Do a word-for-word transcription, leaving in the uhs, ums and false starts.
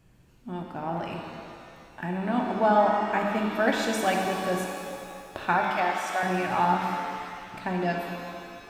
Oh, golly. I don't know. Well, I think first, just like with this podcast, starting it off kind of